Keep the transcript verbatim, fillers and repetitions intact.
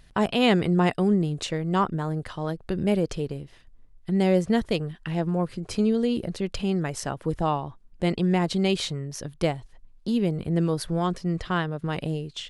I am in my own nature not melancholic but meditative, and there is nothing I have more continually entertained myself withal than imaginations of death, even in the most wanton time of my age.